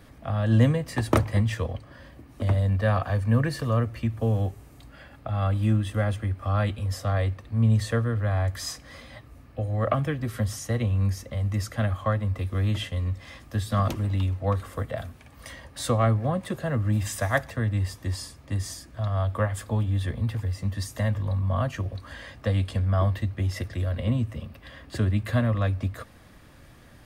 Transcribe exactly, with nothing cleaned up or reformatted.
uh, limits his potential. And uh, I've noticed a lot of people uh, use Raspberry Pi inside mini server racks or under different settings, and this kind of hard integration does not really work for them. So I want to kind of refactor this this this uh, graphical user interface into standalone module that you can mount it basically on anything. So they kind of like the